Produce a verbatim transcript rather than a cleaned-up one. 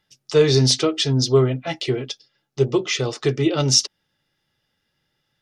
If those instructions were inaccurate, the bookshelf could be unstable.